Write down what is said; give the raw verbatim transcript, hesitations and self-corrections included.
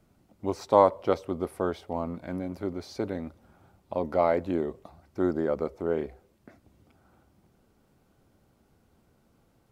We'll start just with the first one, and then through the sitting, I'll guide you through the other three.